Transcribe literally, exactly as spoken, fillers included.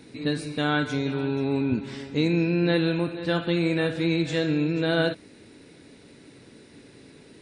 تستعجلون إن المتقين في جنات